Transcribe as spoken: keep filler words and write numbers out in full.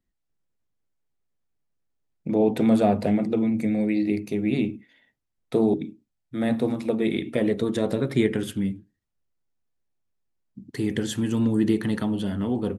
बहुत मजा आता है मतलब उनकी मूवीज देख के भी। तो मैं तो मतलब ए- पहले तो जाता था थिएटर्स में। थिएटर्स में जो मूवी देखने का मजा है ना वो घर